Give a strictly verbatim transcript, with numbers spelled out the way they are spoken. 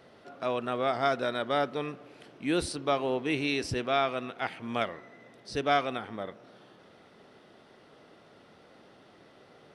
أو نبات هذا نبات يصبغ به صباغا أحمر صباغا أحمر